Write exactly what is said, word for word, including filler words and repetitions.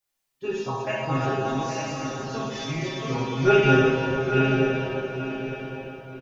deux cent quatre-vingt-dix, Saumur-Meudon